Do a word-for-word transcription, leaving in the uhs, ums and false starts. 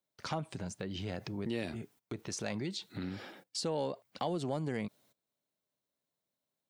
confidence that he had with yeah. with this language. Mm. So I was wondering,